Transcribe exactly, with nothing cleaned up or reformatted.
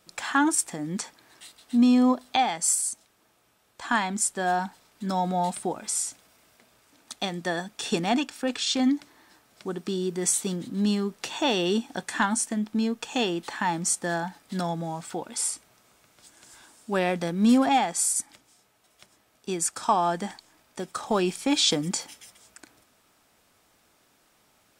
constant mu s times the normal force. And the kinetic friction would be the thing mu k, a constant mu k times the normal force, where the mu s is called the coefficient